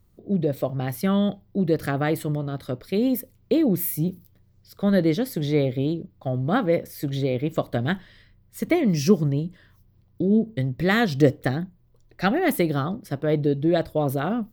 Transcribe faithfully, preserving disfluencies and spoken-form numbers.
ou de formation ou de travail sur mon entreprise et aussi, ce qu'on a déjà suggéré, qu'on m'avait suggéré fortement, c'était une journée ou une plage de temps, quand même assez grande, ça peut être de deux à trois heures,